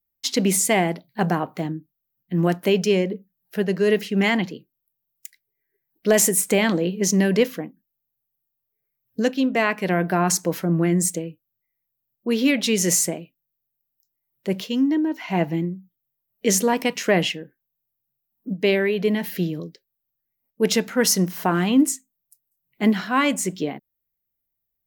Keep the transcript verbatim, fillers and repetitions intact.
to be said about them and what they did for the good of humanity. Blessed Stanley is no different. Looking back at our gospel from Wednesday, we hear Jesus say, "The kingdom of heaven is like a treasure buried in a field, which a person finds and hides again.